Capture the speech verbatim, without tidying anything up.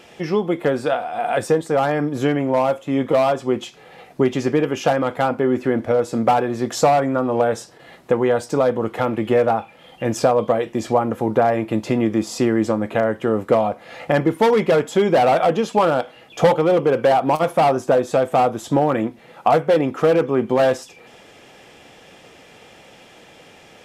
Usual because uh, essentially I am zooming live to you guys, which which is a bit of a shame I can't be with you in person, but it is exciting nonetheless that we are still able to come together and celebrate this wonderful day and continue this series on the character of God. And before we go to that, I, I just want to talk a little bit about my Father's Day so far this morning. I've been incredibly blessed